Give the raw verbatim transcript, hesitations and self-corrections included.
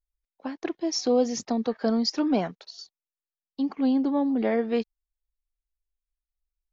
Quatro pessoas estão tocando instrumentos, incluindo uma mulher vestida